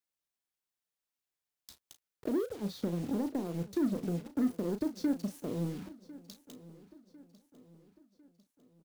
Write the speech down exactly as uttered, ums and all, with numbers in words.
ɗari da ashirin a raba wa mutum huɗu an sarauta ce casa'in.